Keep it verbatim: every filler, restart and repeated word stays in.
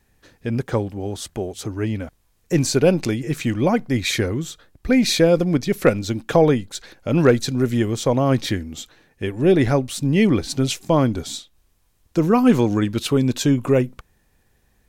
in the Cold War sports arena. Incidentally, if you like these shows, please share them with your friends and colleagues and rate and review us on iTunes. It really helps new listeners find us. The rivalry between the two great